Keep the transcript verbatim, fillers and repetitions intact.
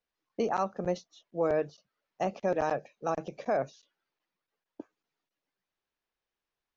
The alchemist's words echoed out like a curse.